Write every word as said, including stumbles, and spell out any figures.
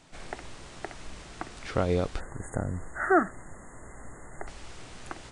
Try up this time. Huh.